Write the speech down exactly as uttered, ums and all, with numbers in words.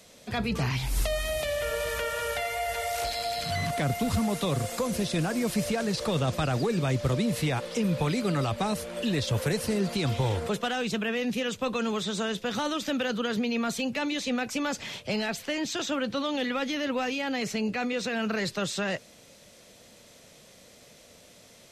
Capital. Cartuja Motor, concesionario oficial Skoda para Huelva y provincia en Polígono La Paz, les ofrece el tiempo. Pues para hoy se prevén cielos poco nubosos o despejados, temperaturas mínimas sin cambios y máximas en ascenso, sobre todo en el Valle del Guadiana, y sin cambios en el resto.